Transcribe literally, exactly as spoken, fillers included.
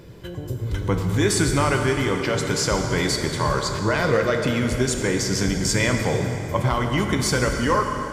But this is not a video just to sell bass guitars. Rather, I'd like to use this bass as an example of how you can set up your